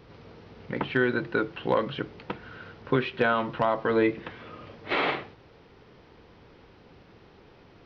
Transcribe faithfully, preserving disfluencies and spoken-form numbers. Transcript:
Make sure that the plugs are pushed down properly.